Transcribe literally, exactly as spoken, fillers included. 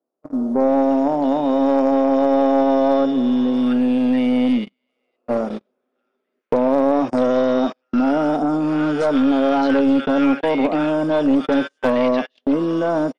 الضالين طه ما أنزلنا عليك القرآن لتشقى إلا